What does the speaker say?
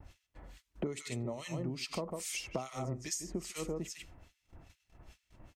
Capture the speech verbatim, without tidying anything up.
Durch den neuen Duschkopf sparen Sie bis zu vierzig